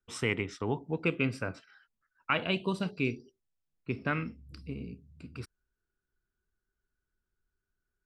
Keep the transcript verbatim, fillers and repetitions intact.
ser eso. ¿Vos, vos qué pensás? Hay, hay cosas que, que están, eh, que, que